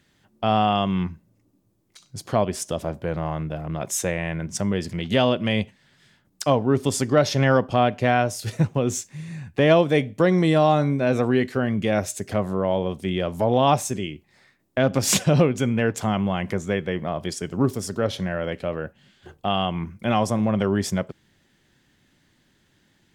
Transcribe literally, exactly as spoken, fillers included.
Um, there's probably stuff I've been on that I'm not saying, and somebody's going to yell at me. Oh, Ruthless Aggression Era podcast was they oh they bring me on as a reoccurring guest to cover all of the uh, Velocity episodes in their timeline, because they they obviously the Ruthless Aggression Era they cover. Um, and I was on one of their recent episodes.